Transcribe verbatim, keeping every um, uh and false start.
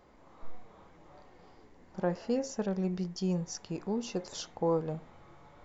профессор лебединский учат в школе